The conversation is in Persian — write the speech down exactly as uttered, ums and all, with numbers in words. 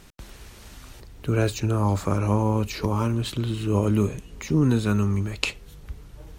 دور از جون آقا فرهاد، شوهر مثل زالوئه، جون زن و میمک.